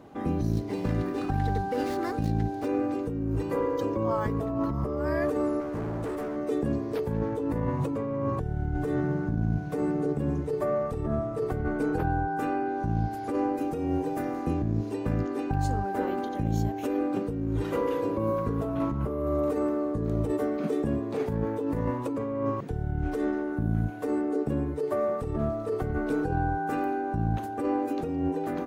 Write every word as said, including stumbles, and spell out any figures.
To the basement. To park the car. So we're going to the reception.